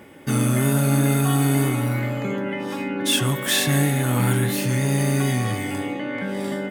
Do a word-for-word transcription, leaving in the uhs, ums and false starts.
Çok şey var ki